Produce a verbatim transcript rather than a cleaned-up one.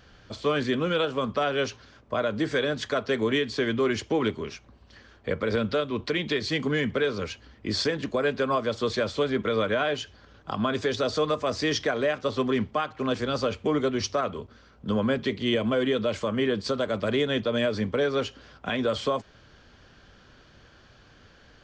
inúmeras vantagens para diferentes categorias de servidores públicos. Representando trinta e cinco mil empresas e cento e quarenta e nove associações empresariais, a manifestação da FACISC alerta sobre o impacto nas finanças públicas do Estado, no momento em que a maioria das famílias de Santa Catarina e também as empresas ainda sofrem